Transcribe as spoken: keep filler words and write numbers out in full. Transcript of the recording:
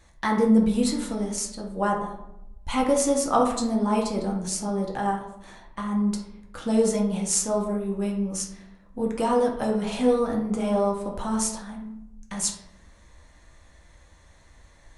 and in the beautifulest of weather, Pegasus often alighted on the solid earth, and, closing his silvery wings, would gallop over hill and dale for pastime, as